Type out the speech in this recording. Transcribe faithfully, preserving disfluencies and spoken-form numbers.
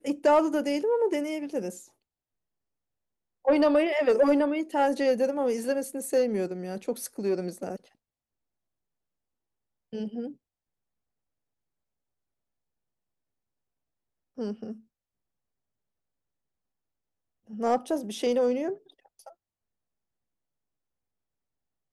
İddialı da değilim ama deneyebiliriz. Oynamayı evet oynamayı tercih ederim ama izlemesini sevmiyorum ya. Çok sıkılıyorum izlerken. Hı hı. Hı hı. Ne yapacağız? Bir şeyini oynuyor mu?